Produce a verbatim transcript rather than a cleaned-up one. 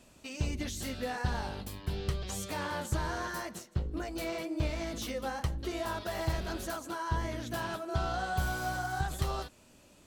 Видишь себя, сказать мне нечего, ты об этом все знаешь давно.